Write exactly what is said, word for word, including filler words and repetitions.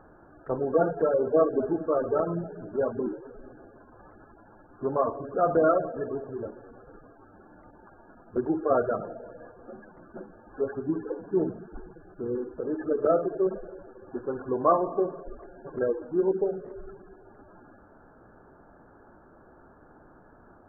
כמובן שהאיבר בגוף האדם זה הברית. כלומר, תשעה באב זה ברית מילה. בגוף האדם. זה חידוש עצום, שצריך לדעת אותו, שצריך לומר אותו, צריך להסביר אותו.